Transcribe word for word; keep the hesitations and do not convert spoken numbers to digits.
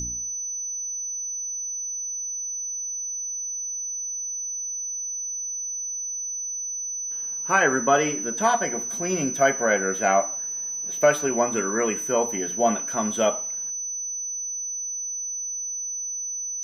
Hi everybody. The topic of cleaning typewriters out, especially ones that are really filthy, is one that comes up